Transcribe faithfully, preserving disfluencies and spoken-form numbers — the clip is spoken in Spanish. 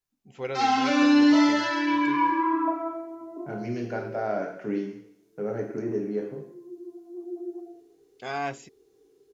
Fuera de marca. A mí me encanta Creed. ¿Te acuerdas de Creed, el viejo? Ah, sí.